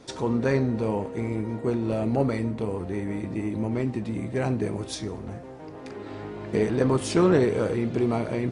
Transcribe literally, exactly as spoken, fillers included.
Scondendo in quel momento dei, dei momenti di grande emozione. L'emozione in prima, in